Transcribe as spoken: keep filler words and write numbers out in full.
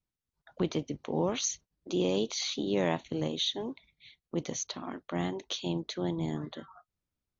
With the divorce, the eight-year affiliation with the Star brand came to an end.